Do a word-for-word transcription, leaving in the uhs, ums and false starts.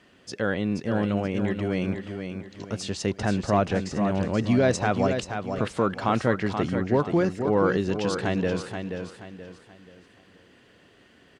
or in Illinois, and you're doing, let's just say, ten projects in Illinois, do you guys have like preferred contractors that you work with, or is it just kind of